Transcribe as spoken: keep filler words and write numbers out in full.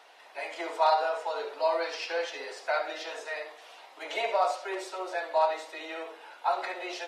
Thank you, Father, for the glorious church He establishes in. We give our spirits, souls and bodies to you, unconditional.